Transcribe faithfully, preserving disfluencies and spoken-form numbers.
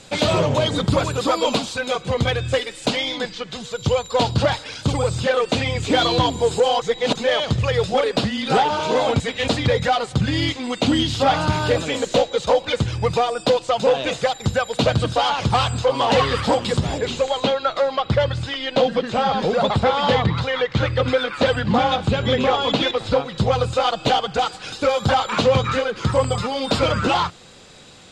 We press the revolution, a premeditated scheme. Introduce a drug called crack to us ghetto teens. Cattle off of raws and now play of what it be like. Ruins it and see they got us bleeding with three strikes. Can't seem to focus, hopeless with violent thoughts. I wrote this, got these devils petrified, hiding from my hocus pocus. And so I learned to earn my currency in overtime. Overtime, clearly click a military mind. May God forgive us, so we dwell inside a paradox. Thugged out and drug dealing from the room to the block.